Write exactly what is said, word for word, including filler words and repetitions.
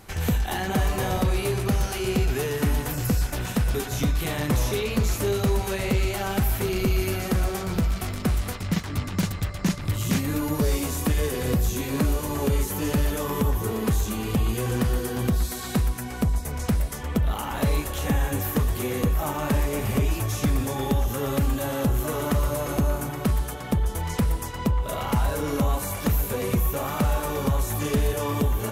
And I know you believe it, but you can't change the way I feel. You wasted, you wasted all those years. I can't forget, I hate you more than ever. I lost the faith, I lost it all.